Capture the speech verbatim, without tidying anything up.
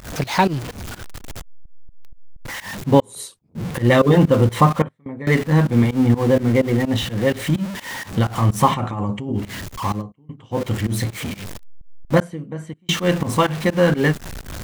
في الحل؟ بص، لو انت بتفكر في مجال الذهب بما ان هو ده المجال اللي انا شغال فيه، لا انصحك على طول على طول تحط فلوسك فيه. بس بس في شوية نصايح كده لازم